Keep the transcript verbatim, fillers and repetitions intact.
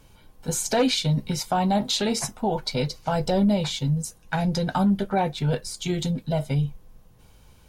The station is financially supported by donations and an undergraduate student levy.